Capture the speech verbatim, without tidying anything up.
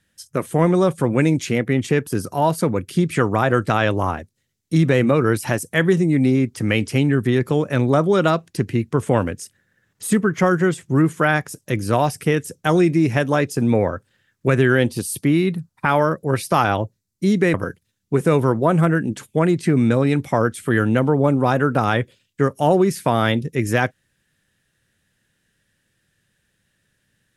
The formula for winning championships is also what keeps your ride or die alive. eBay Motors has everything you need to maintain your vehicle and level it up to peak performance. Superchargers, roof racks, exhaust kits, L E D headlights, and more. Whether you're into speed, power, or style, eBay covered. With over one hundred twenty-two million parts for your number one ride or die, you'll always find exact